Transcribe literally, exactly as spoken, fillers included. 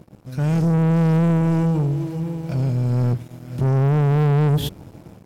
karo